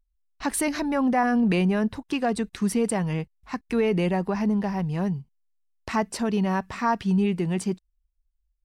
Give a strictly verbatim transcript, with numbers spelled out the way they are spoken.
학생 한 명당 매년 토끼가죽 두세 장을 학교에 내라고 하는가 하면 파철이나 파 비닐 등을 제출